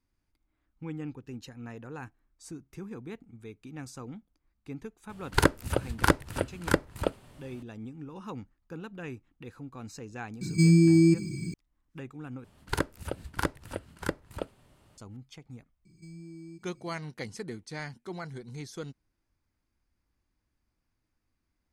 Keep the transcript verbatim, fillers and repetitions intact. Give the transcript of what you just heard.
Nguyên nhân của tình trạng này đó là sự thiếu hiểu biết về kỹ năng sống, kiến thức pháp luật và hành động thiếu trách nhiệm. Đây là những lỗ hổng cần lấp đầy để không còn xảy ra những sự việc đáng tiếc. Đây cũng là nội sống trách nhiệm. Cơ quan Cảnh sát điều tra Công an huyện Nghi Xuân